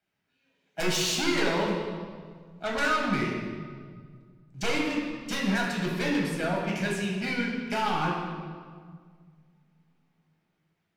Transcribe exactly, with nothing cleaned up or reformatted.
a shield around me. David didn't have to defend himself because he knew God